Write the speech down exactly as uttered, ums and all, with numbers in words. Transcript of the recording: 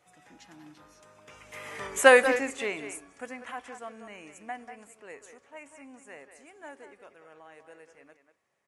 Different challenges. So if it is jeans, putting patches on knees, mending splits, replacing zips, you know that you've got the reliability and